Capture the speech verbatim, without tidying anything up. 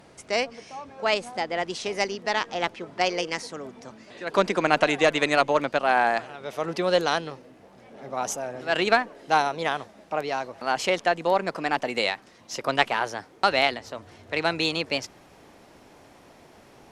Questa della discesa libera è la più bella in assoluto. Ci racconti com'è nata l'idea di venire a Bormio per... Eh... per fare l'ultimo dell'anno e basta. Dove arriva? Da Milano, Praviago. La scelta di Bormio, com'è nata l'idea? Seconda casa, va bella insomma, per i bambini penso.